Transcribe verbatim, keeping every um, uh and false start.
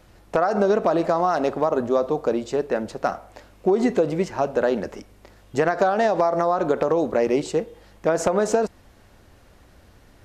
થરાદ નગરપાલિકામાં અનેકવાર રજૂઆતો કરી છે, તેમ છતાં કોઈ જ તજવીજ હાથ ધરાઈ નથી, જેના કારણે અવારનવાર ગટરો ઉભરાઈ રહી છે. ત્યારે સમયસર